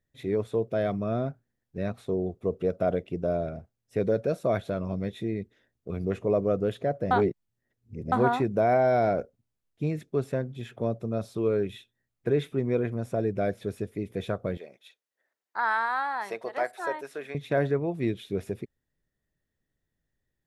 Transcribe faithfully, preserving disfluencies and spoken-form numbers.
Eu sou o Tayaman, né? Sou o proprietário aqui da. Você deu até sorte, tá? Normalmente os meus colaboradores que atendem. Ah, Oi. E, né, vou te aham. dar quinze por cento de desconto nas suas três primeiras mensalidades se você fe- fechar com a gente. Ah, Sem contar que precisa ter interessante. seus vinte reais devolvidos, se você ficar.